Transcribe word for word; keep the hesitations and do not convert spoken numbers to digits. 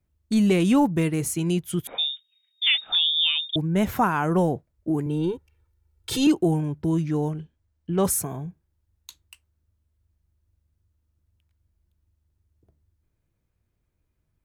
Ilẹ̀ yóò bẹ̀rẹ̀ sí ní tutù aago mẹ́fà àárọ̀ òní kí oòrùn tó yọ lọ́sàn-án.